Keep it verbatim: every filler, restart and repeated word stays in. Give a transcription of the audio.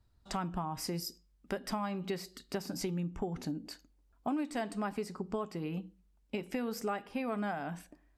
Time passes, but time just doesn't seem important. On return to my physical body, it feels like here on earth,